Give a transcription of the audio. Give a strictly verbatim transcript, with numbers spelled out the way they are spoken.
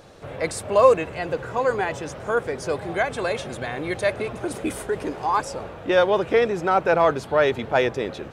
exploded, and the color match is perfect. So congratulations, man. Your technique must be freaking awesome. Yeah, well, the candy's not that hard to spray if you pay attention.